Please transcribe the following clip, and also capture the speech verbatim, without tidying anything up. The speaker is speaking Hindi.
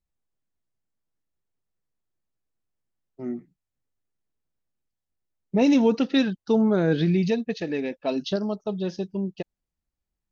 हम्म। नहीं नहीं, वो तो फिर तुम रिलीजन पे चले गए। कल्चर मतलब जैसे तुम क्या